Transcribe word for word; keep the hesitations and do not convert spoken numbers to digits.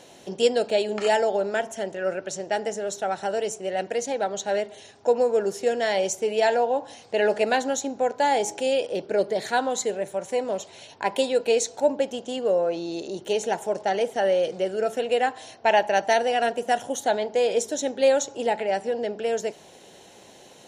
Entiendo que hay un diálogo en marcha entre los representantes de los trabajadores y de la empresa y vamos a ver cómo evoluciona este diálogo, pero lo que más nos importa es que eh, protejamos y reforcemos aquello que es competitivo y, y que es la fortaleza de, de Duro Felguera para tratar de garantizar justamente estos empleos y la creación de empleos de